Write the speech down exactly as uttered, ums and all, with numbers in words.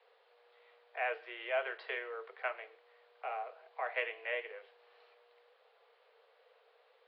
as the other two are becoming uh, are heading negative.